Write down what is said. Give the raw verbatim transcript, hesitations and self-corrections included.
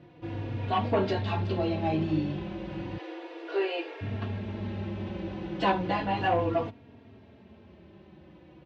น้องควรจะทำตัวยังไงดีเคยจำได้ไหมเราเรา